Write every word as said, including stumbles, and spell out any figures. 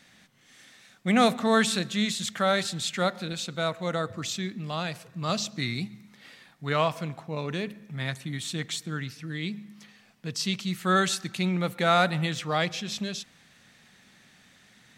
We know, of course, that Jesus Christ instructed us about what our pursuit in life must be. We often quote it, Matthew six thirty-three, "But seek ye first the kingdom of God and his righteousness,